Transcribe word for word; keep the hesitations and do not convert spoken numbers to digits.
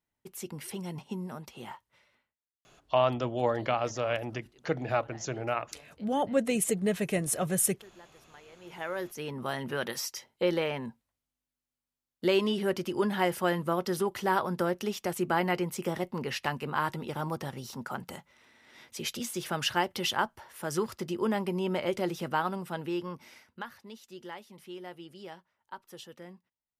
spitzigen Fingern hin und her. On the war in Gaza, and it couldn't happen soon enough. What would the significance of a sec- Miami Herald sehen wollen würdest, Elaine? Lainey hörte die unheilvollen Worte so klar und deutlich, dass sie beinahe den Zigarettengestank im Atem ihrer Mutter riechen konnte. Sie stieß sich vom Schreibtisch ab, versuchte die unangenehme elterliche Warnung von wegen »Mach nicht die gleichen Fehler wie wir« abzuschütteln